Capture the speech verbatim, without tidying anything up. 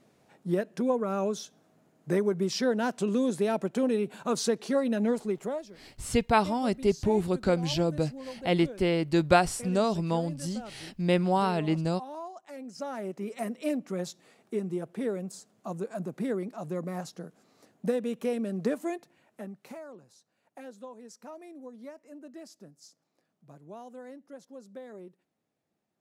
Yet to arouse, they would be sure not to lose the opportunity of securing an earthly treasure. Ses parents étaient pauvres comme Job. Elle était de basse norme, on dit, mais moi, les normes. All anxiety and interest in the appearance of the, and the appearing of their master. They became indifferent and careless, as though his coming were yet in the distance. But while their interest was buried,